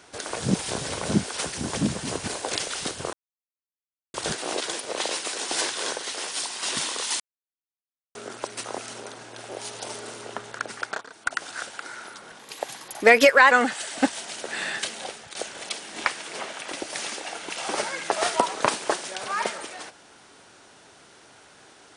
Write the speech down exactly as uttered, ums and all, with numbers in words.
Better get right on.